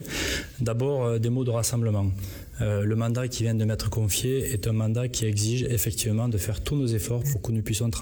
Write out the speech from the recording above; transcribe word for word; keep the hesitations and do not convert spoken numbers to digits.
D'abord, euh, des mots de rassemblement. Euh, le mandat qui vient de m'être confié est un mandat qui exige effectivement de faire tous nos efforts pour que nous puissions travailler